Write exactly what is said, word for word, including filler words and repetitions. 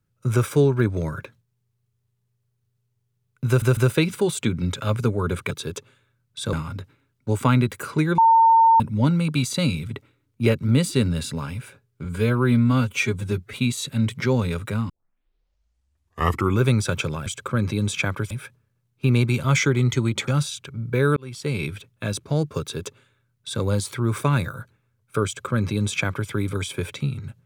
The full reward. The, the, the faithful student of the Word of God, so God, will find it clearly that one may be saved, yet miss in this life very much of the peace and joy of God. After living such a life, Corinthians chapter five, he may be ushered into eternity, just barely saved, as Paul puts it, so as through fire, First Corinthians chapter three, verse fifteen.